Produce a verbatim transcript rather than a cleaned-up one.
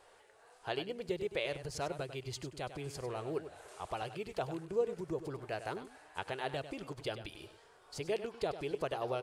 Hal ini menjadi P R besar bagi Disduk Capil Serolangun, apalagi di tahun dua ribu dua puluh mendatang akan ada Pilgub Jambi. Sehingga Dukcapil pada awal